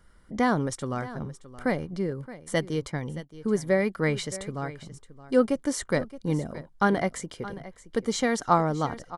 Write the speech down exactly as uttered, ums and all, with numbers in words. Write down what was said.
"Down, Mister Larkham, pray do," said the attorney, who was very gracious to Larkham. "You'll get the scrip, you know, unexecuted, but the shares are allotted.